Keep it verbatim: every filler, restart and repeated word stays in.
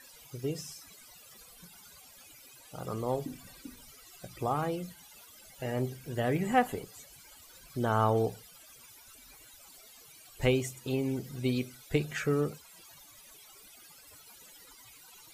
this, I don't know, apply, and there you have it. Now paste in the picture